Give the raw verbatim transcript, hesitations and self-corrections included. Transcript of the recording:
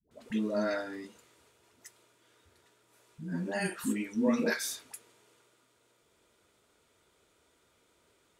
delay. And now if we run this,